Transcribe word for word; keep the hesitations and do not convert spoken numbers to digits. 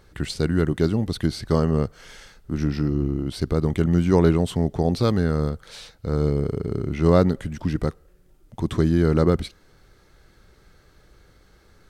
que je salue à l'occasion, parce que c'est quand même... Je ne sais pas dans quelle mesure les gens sont au courant de ça, mais euh, euh, Johan, que du coup j'ai pas côtoyé euh, là-bas, puisque